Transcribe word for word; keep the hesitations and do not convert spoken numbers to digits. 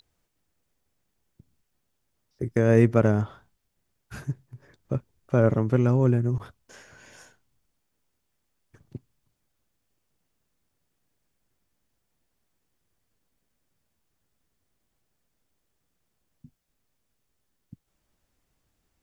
Se queda ahí para, pa- para romper la bola, ¿no?